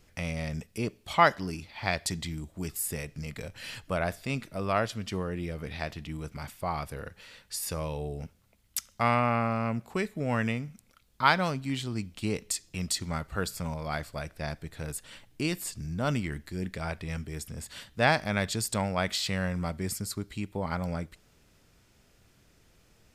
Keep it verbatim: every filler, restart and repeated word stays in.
And it partly had to do with said nigga, but I think a large majority of it had to do with my father. So, um, quick warning, I don't usually get into my personal life like that because it's none of your good goddamn business. That, and I just don't like sharing my business with people. I don't like